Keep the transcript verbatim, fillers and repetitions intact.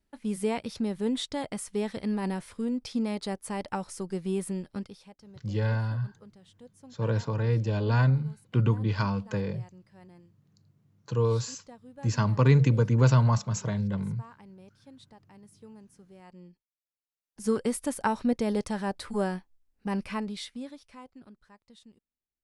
Wie sehr ich mir wünschte, es wäre in meiner frühen Teenagerzeit auch so gewesen und ich hätte mit der Hilfe Ya, und Unterstützung sore-sore anderer jalan, problemlos duduk di erneuert geplant halte. werden können. Ich Terus schrieb darüber disamperin gerne tiba-tiba sama mas-mas es random. war, ein Mädchen statt eines Jungen zu werden. So ist es auch mit der Literatur. Man kann die Schwierigkeiten und praktischen